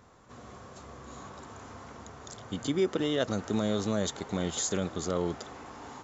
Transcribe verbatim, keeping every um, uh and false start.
и тебе приятно ты мое знаешь как мою сестренку зовут